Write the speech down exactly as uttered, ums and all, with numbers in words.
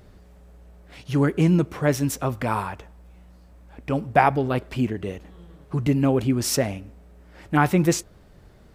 You are in the presence of God. Don't babble like Peter did, who didn't know what he was saying. Now, I think this